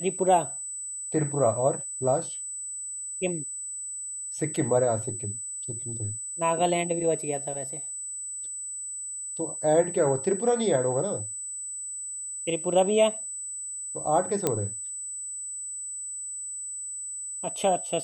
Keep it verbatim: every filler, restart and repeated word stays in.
त्रिपुरा, त्रिपुरा और लास्ट सिक्किम, सिक्किम। अरे हाँ सिक्किम, सिक्किम तो नागालैंड भी बच गया था वैसे। तो ऐड क्या हुआ? त्रिपुरा नहीं ऐड होगा ना? त्रिपुरा भी है। तो आठ कैसे हो रहे हैं? अच्छा अच्छा